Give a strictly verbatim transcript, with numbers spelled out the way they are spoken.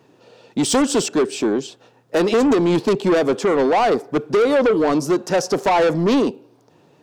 You search the Scriptures, and in them you think you have eternal life, but they are the ones that testify of me.